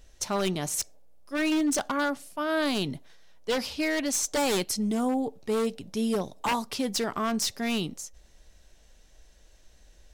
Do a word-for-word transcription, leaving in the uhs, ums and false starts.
telling us screens are fine. They're here to stay. It's no big deal. All kids are on screens.